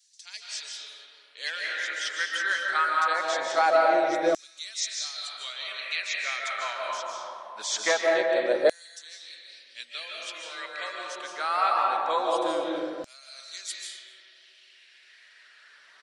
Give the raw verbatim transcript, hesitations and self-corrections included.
types of areas of scripture and context and try to use them against God's way and against God's cause. The skeptic and the heretic and those who are opposed to God and opposed to